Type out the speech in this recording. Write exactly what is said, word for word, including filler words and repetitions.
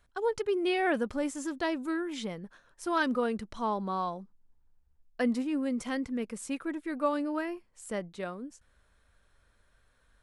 I want to be near the places of diversion, so I'm going to Pall Mall." "And do you intend to make a secret of your going away?" said Jones.